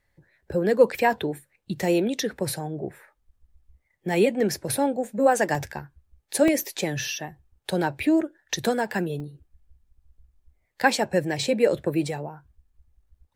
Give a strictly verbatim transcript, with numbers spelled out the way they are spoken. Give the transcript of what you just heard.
pełnego kwiatów i tajemniczych posągów. Na jednym z posągów była zagadka. Co jest cięższe, tona piór czy tona kamieni? Kasia pewna siebie odpowiedziała.